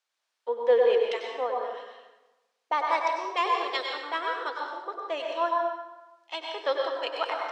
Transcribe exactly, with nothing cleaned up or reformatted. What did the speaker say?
Quân Tư liệm trắng môi nói: Bà ta chỉ muốn đá người đàn ông đó mà không muốn mất tiền thôi. Em cứ tưởng công việc của anh